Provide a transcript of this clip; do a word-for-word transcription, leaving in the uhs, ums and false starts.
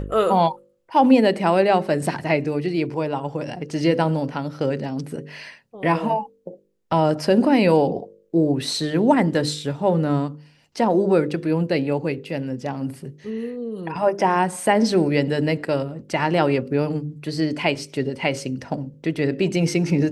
嗯，哦，泡面的调味料粉撒太多，就是也不会捞回来，直接当浓汤喝这样子。然后哦，呃，存款有五十万的时候呢，这样 Uber 就不用等优惠券了，这样子。然嗯，后加三十五元的那个加料也不用，就是太觉得太心痛，就觉得毕竟心情是